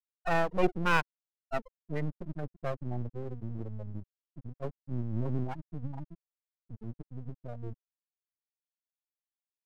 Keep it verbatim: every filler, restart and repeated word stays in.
uh, mee te maken. Dat is een beetje zo van andere woorden die hier ook een nominatie maken.